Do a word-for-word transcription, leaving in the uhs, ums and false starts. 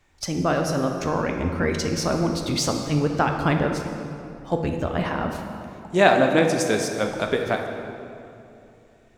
but I also love drawing and creating, so I want to do something with that kind of hobby that I have. Yeah, and I've noticed there's a, a bit of